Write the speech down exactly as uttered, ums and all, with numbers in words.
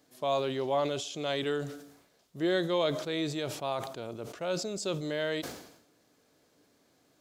Father Johannes Schneider, Virgo Ecclesia Facta, the presence of Mary